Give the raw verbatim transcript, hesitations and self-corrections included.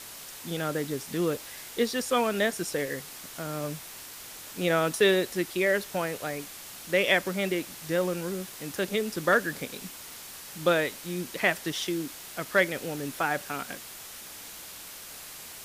you know, they just do it. It's just so unnecessary. Um, you know, to, to Kiara's point, like, they apprehended Dylann Roof and took him to Burger King. But you have to shoot a pregnant woman five times.